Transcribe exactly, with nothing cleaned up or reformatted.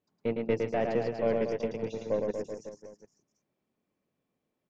in dispatches for distinguished purposes.